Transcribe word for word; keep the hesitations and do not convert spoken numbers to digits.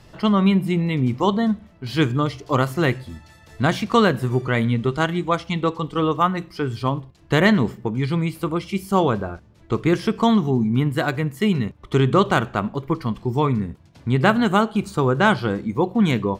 Dostarczono między innymi wodę, żywność oraz leki. Nasi koledzy w Ukrainie dotarli właśnie do kontrolowanych przez rząd terenów w pobliżu miejscowości Soledar. To pierwszy konwój międzyagencyjny, który dotarł tam od początku wojny. Niedawne walki w Soledarze i wokół niego